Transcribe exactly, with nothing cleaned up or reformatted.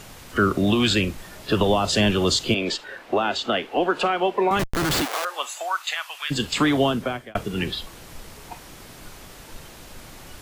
after losing to the Los Angeles Kings last night. Overtime open line, courtesy Carlin Ford. Tampa wins at three one. Back after the news.